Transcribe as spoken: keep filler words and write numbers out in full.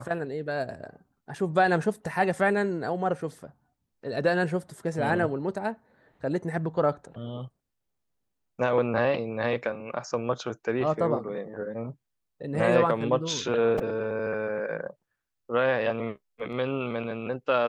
فعلا ايه بقى، اشوف بقى، انا شفت حاجه فعلا اول مره اشوفها. الاداء اللي انا شفته في كاس العالم اه. والمتعه خلتني احب الكوره اكتر. اه. لا، والنهائي النهائي كان أحسن ماتش في اه التاريخ يقولوا طبعا. يعني، فاهم؟ النهائي النهائي طبعا كان كان له. ماتش آه، رايح يعني، من من إن أنت